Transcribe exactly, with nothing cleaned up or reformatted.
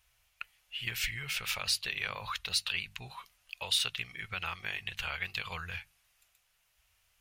Hierfür verfasste er auch das Drehbuch, außerdem übernahm er eine tragende Rolle.